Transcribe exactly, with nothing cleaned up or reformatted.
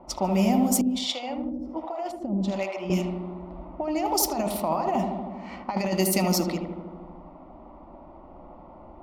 Comemos e enchemos o coração de alegria. Olhamos para fora, agradecemos o que